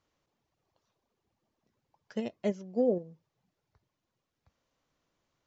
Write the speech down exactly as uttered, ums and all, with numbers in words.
кэ эс гоу